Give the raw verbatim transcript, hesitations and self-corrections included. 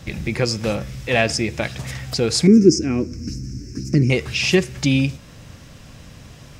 because of the it adds the effect. So smooth this out and hit Shift D